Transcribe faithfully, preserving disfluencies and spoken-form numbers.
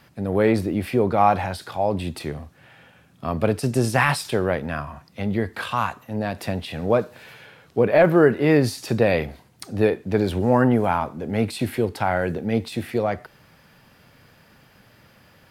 in the ways that you feel God has called you to. Um, but it's a disaster right now, and you're caught in that tension. What, whatever it is today that, that has worn you out, that makes you feel tired, that makes you feel like